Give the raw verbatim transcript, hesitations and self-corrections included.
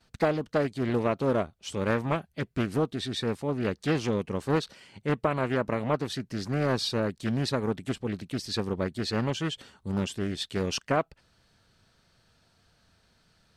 επτά λεπτά η κιλοβατόρα στο ρεύμα, επιδότηση σε εφόδια και ζωοτροφές, επαναδιαπραγμάτευση της νέας κοινής αγροτικής πολιτικής της Ευρωπαϊκής Ένωσης, γνωστής και ως ΚΑΠ,